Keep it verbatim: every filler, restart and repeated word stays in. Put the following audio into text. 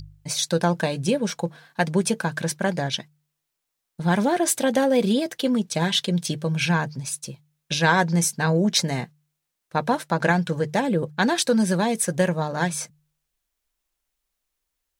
что толкает девушку от бутика к распродаже. Варвара страдала редким и тяжким типом жадности. Жадность научная. Попав по гранту в Италию, она, что называется, дорвалась.